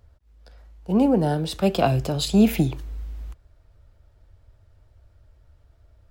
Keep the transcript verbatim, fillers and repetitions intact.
De nieuwe naam spreek je uit als Yivi.